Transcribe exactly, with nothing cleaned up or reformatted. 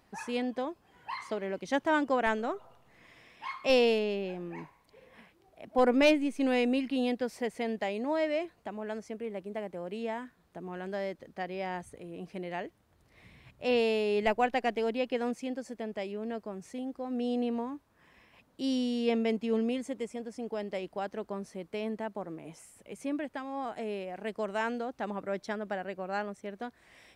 por ciento sobre lo que ya estaban cobrando. Eh, por mes diecinueve mil quinientos sesenta y nueve, estamos hablando siempre de la quinta categoría, estamos hablando de tareas eh, en general. Eh, la cuarta categoría quedó en ciento setenta y uno coma cinco mínimo y en veintiún mil setecientos cincuenta y cuatro coma setenta por mes. Eh, siempre estamos eh, recordando, estamos aprovechando para recordar, ¿no es cierto?,